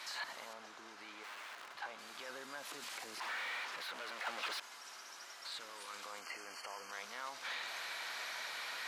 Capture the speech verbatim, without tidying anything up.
and do the tighten together method because this one doesn't come with a. So I'm going to install them right now.